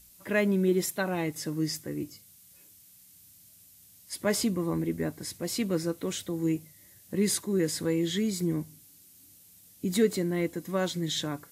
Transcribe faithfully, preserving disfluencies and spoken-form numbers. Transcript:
по крайней мере, старается выставить. Спасибо вам, ребята, спасибо за то, что вы, рискуя своей жизнью, идете на этот важный шаг.